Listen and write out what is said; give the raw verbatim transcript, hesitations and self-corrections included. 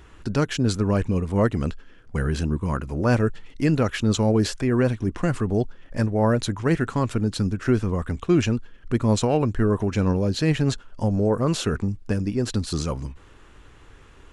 Deduction is the right mode of argument, whereas in regard to the latter, induction is always theoretically preferable and warrants a greater confidence in the truth of our conclusion because all empirical generalizations are more uncertain than the instances of them.